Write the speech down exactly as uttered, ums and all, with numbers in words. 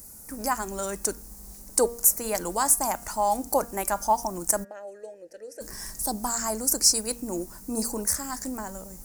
ทุกอย่างเลยจุดจุกเสียดหรือว่าแสบท้องกดในกระเพาะของหนูจะเบาลงหนูจะรู้สึกสบายรู้สึกชีวิตหนูมีคุณค่าขึ้นมาเลย